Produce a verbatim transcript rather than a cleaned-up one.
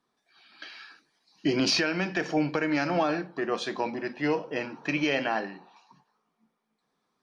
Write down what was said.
Inicialmente fue un premio anual, pero se convirtió en trienal.